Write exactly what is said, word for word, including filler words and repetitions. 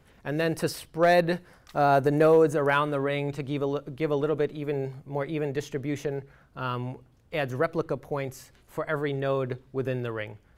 and then to spread uh, the nodes around the ring to give a, give a little bit even more even distribution, um, adds replica points for every node within the ring.